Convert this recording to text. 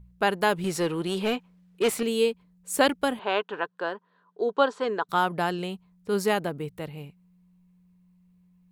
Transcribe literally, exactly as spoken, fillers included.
पर्दा भी ज़रूरी है, इसलिए सर पर हैट रख कर ऊपर से नक़ाब डाल लें तो ज़्यादा बेहतर है।